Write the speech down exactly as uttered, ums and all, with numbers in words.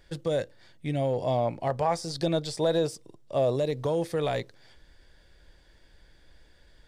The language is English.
but you know, um, our boss is gonna just let us uh, let it go for like